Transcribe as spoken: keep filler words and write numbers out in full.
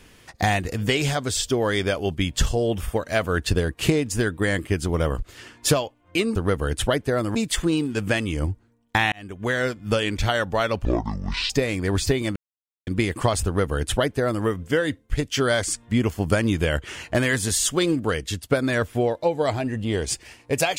And they have a story that will be told forever to their kids, their grandkids, or whatever. So in the river, it's right there on the between the venue and where the entire bridal party was staying. They were staying in and be across the river. It's right there on the river. Very picturesque, beautiful venue there. And there's a swing bridge. It's been there for over one hundred years. It's actually